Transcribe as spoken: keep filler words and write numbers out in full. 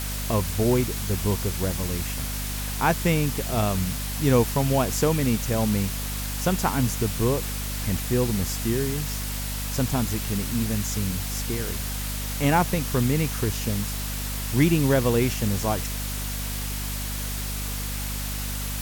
avoid the book of Revelation. I think, um, you know, from what so many tell me, sometimes the book can feel mysterious. Sometimes it can even seem scary. And I think for many Christians, reading Revelation is like